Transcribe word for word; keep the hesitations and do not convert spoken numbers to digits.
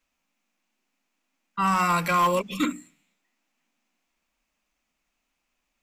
Ah, cavolo.